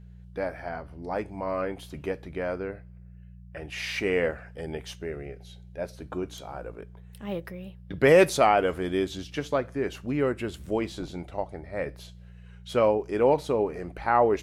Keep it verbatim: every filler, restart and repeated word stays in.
that have like minds to get together and share an experience. That's the good side of it. I agree. The bad side of it is, is just like this. We are just voices and talking heads. So it also empowers